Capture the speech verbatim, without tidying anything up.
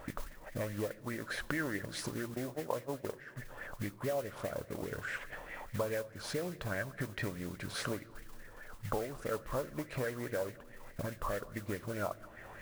and yet we experience the removal of a wish. We gratify the wish, but at the same time continue to sleep. Both are partly carried out and partly given up.